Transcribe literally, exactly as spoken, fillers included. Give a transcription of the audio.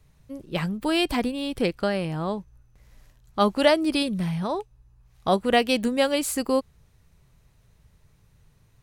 양보의 달인이 될 거예요. 억울한 일이 있나요? 억울하게 누명을 쓰고